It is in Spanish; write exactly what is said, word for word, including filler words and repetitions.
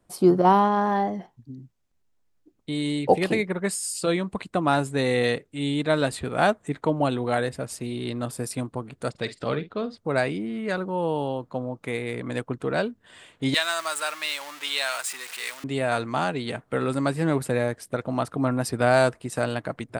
ciudad. Y fíjate Ok. que creo que soy un poquito más de ir a la ciudad, ir como a lugares así, no sé si un poquito hasta históricos, por ahí, algo como que medio cultural. Y ya nada más darme un día así de que un día al mar y ya. Pero los demás días me gustaría estar como más como en una ciudad, quizá en la capital.